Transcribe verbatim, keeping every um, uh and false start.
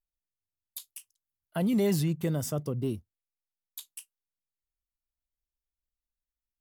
Anyị na-ezu ike na Satọde.